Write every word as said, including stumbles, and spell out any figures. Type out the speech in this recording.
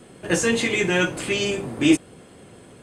Essentially, there are three basic